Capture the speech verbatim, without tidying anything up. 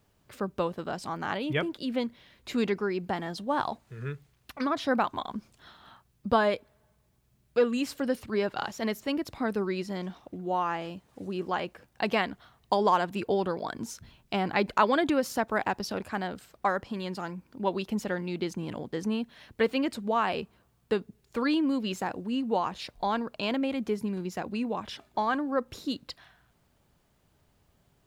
for both of us on that. I yep. think even to a degree, Ben as well. Mm-hmm. I'm not sure about Mom, but at least for the three of us, and I think it's part of the reason why we like, again, a lot of the older ones. And I, I want to do a separate episode, kind of our opinions on what we consider new Disney and old Disney. But I think it's why the three movies that we watch on, animated Disney movies that we watch on repeat,